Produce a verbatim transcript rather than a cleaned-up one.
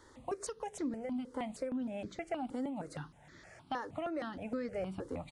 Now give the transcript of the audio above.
꼬치꼬치 묻는 듯한 질문이 출제가 되는 거죠. 자, 그러면 이거에 대해서도 역시